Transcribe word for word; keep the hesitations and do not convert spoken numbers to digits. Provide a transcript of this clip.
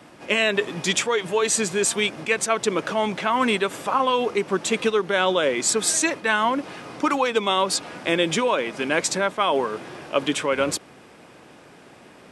And Detroit Voices this week gets out to Macomb County to follow a particular ballet. So sit down, put away the mouse, and enjoy the next half hour of Detroit Unspoken.